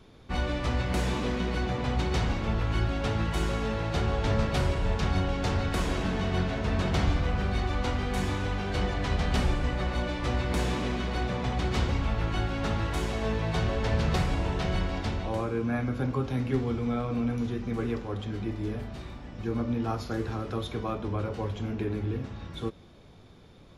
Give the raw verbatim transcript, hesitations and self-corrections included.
मैं M F N को thank you बोलूँगा, उन्होंने मुझे इतनी बड़ी अपॉर्चुनिटी दी है जो मैं अपनी लास्ट फाइट हारा था उसके बाद दोबारा अपॉर्चुनिटी लेने के लिए। सो